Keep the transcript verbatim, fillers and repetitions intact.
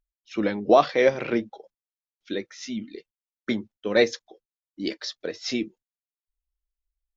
Su lenguaje es rico, flexible, pintoresco y expresivo.